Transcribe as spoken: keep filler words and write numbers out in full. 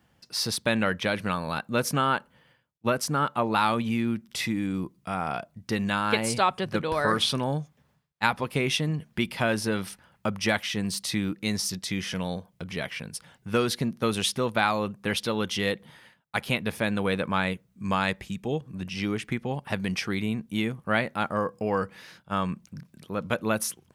suspend our judgment on that. Let's not let's not allow you to uh, deny Get stopped at the, the door. personal application because of objections to institutional objections. Those can those are still valid. They're still legit. I can't defend the way that my my people, the Jewish people, have been treating you, right? Or or um, but let's